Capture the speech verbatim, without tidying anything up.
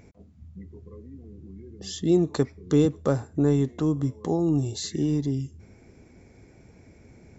свинка пеппа на ютубе полные серии